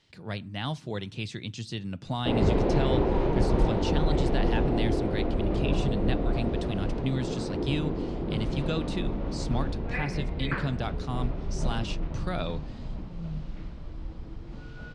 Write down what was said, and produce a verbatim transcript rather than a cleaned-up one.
right now for it in case you're interested in applying. As you can tell, there's some fun challenges that happen there, some great communication and networking between entrepreneurs just like you. And if you go to smart passive income dot com slash pro,